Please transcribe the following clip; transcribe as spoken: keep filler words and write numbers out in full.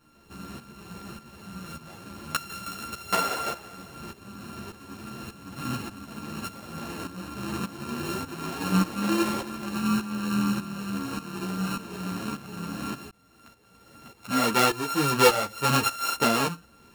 Alright guys, this is the finished stone.